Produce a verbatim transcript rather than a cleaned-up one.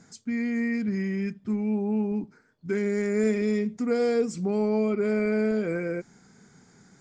Espírito, dentro es moré.